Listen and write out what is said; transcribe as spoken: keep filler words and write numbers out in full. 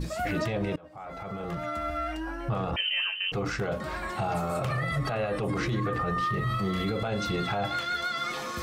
时间里的话，他们呃都是呃大家都不是一个团体，你一个班级他。